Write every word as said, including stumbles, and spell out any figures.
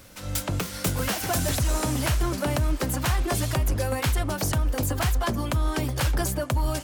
Гулять под дождем, летом вдвоем, танцевать на закате, говорить обо всем, танцевать под луной, только с тобой.